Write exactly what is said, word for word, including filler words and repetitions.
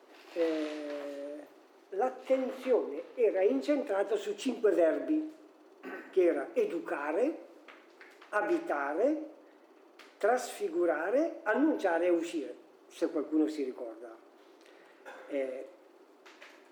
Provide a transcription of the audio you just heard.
eh, l'attenzione era incentrata su cinque verbi, che era educare, abitare, trasfigurare, annunciare e uscire, se qualcuno si ricorda. Eh,